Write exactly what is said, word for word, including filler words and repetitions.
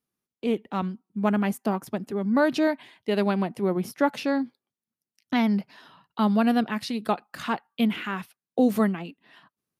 It, um one of my stocks went through a merger, the other one went through a restructure, and, um, one of them actually got cut in half overnight.